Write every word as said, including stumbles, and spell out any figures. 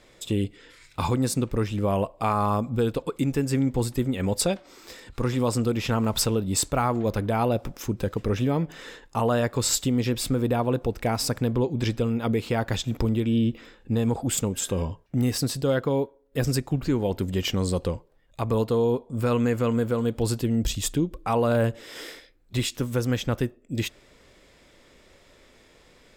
a hodně jsem to prožíval a byly to intenzivní pozitivní emoce. Prožíval jsem to, když nám napsali lidi zprávu a tak dále, furt jako prožívám, ale jako s tím, že jsme vydávali podcast, tak nebylo udržitelné, abych já každý pondělí nemohl usnout z toho. Mě jsem si to jako, já jsem si kultivoval tu vděčnost za to a bylo to velmi, velmi, velmi pozitivní přístup, ale když to vezmeš na ty, když